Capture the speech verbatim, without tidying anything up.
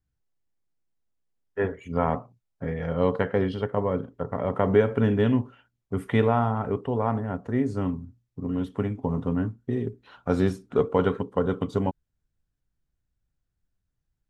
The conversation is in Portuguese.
Exato. É, é o que a gente acaba, eu acabei aprendendo. Eu fiquei lá, eu tô lá, né, há três anos, pelo menos por enquanto, né? E às vezes pode, pode acontecer uma